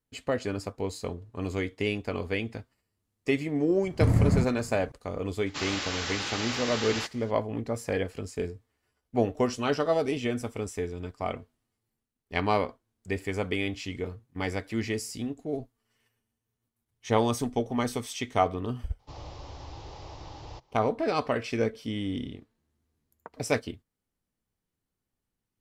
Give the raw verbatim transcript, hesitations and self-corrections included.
partida nessa posição, anos oitenta, noventa. Teve muita francesa nessa época, anos oitenta, noventa, tinha muitos jogadores que levavam muito a sério a francesa. Bom, o Courtois jogava desde antes a francesa, né, claro. É uma defesa bem antiga, mas aqui o G cinco já é um lance um pouco mais sofisticado, né? Tá, vou pegar uma partida aqui... Essa aqui.